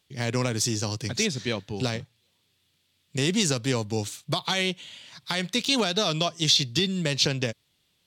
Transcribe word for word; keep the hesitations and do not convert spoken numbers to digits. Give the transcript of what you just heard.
and I don't like to see these sort of things. I think it's a bit of both. Like, maybe it's a bit of both. But I, I'm thinking whether or not if she didn't mention that,